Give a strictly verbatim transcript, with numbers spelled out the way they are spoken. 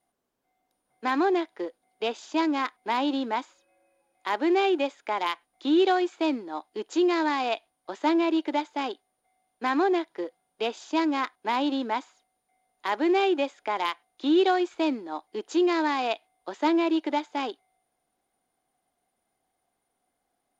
まもなく列車が参ります。危ないですから黄色い線の内側へお下がりください。まもなく列車が参ります。危ないですから黄色い線の内側へお下がりください。